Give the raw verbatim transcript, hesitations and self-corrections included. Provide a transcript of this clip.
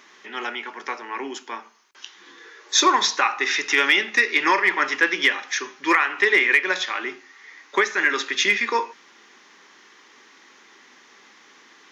E non l'ha mica portata una ruspa? Sono state effettivamente enormi quantità di ghiaccio durante le ere glaciali. Questa nello specifico